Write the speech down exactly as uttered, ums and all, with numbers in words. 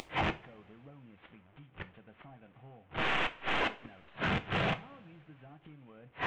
Code erroneously deep into the silent hall. Footnotes. I'll use the Zarkian word